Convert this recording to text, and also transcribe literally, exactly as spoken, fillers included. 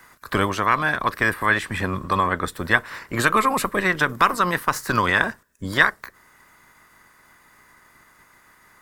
które używamy, od kiedy wprowadziliśmy się do nowego studia. I Grzegorzu, muszę powiedzieć, że bardzo mnie fascynuje, jak